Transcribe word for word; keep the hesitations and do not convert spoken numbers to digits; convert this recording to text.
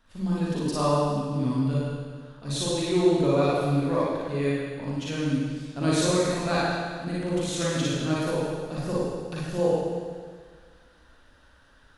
From my little tower yonder, I saw the yawl go out from the rock here on a journey, and I saw it come back, and it brought a stranger, and I thought, I thought, I thought,